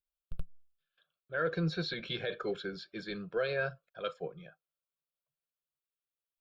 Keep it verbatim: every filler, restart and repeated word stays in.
American Suzuki headquarters is in Brea, California.